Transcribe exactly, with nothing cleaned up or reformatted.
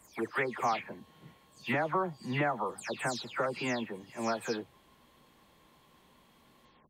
with great caution. Never, never attempt to start the engine unless it is